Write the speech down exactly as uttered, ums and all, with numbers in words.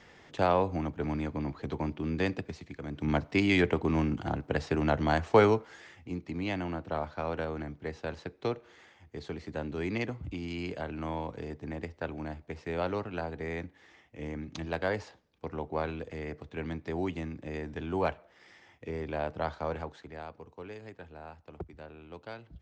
Chao, uno premonido con un objeto contundente, específicamente un martillo, y otro con un, al parecer, un arma de fuego. Intimidan a una trabajadora de una empresa del sector eh, solicitando dinero y al no eh, tener esta alguna especie de valor, la agreden eh, en la cabeza, por lo cual eh, posteriormente huyen eh, del lugar. Eh, la trabajadora es auxiliada por colegas y trasladada hasta el hospital local.